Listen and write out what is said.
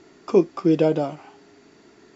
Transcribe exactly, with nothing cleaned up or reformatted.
cook kueh dadar.